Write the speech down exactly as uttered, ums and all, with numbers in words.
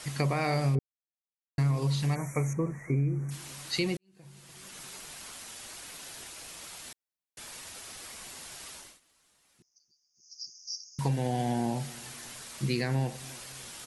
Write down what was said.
Capaz una o dos semanas para el sur, sí. Sí, me tinca. Como, digamos,